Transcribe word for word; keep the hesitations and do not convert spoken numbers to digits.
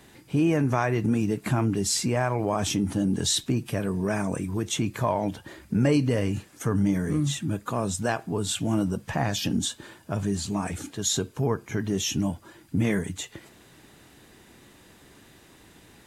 He invited me to come to Seattle, Washington to speak at a rally, which he called May Day for Marriage, mm. because that was one of the passions of his life, to support traditional marriage.